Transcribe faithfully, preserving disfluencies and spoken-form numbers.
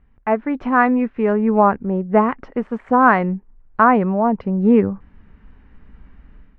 Every time you feel you want me, that is a sign I am wanting you.